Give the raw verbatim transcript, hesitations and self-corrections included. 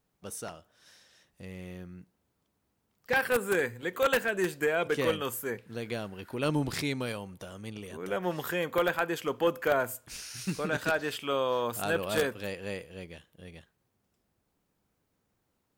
בשר. ככה זה, לכל אחד יש דעה בכל נושא. לגמרי, כולם מומחים היום, תאמין לי. כולם מומחים, כל אחד יש לו פודקאסט, כל אחד יש לו סנאפצ'אט. רגע, רגע.